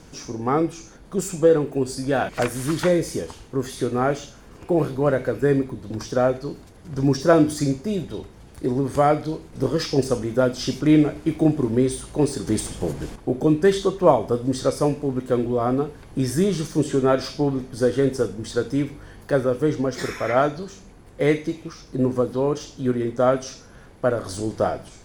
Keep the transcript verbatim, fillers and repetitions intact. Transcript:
Os formandos que souberam conciliar as exigências profissionais com rigor acadêmico demonstrado, demonstrando sentido elevado de responsabilidade, disciplina e compromisso com o serviço público. O contexto atual da administração pública angolana exige funcionários públicos e agentes administrativos cada vez mais preparados, éticos, inovadores e orientados para resultados.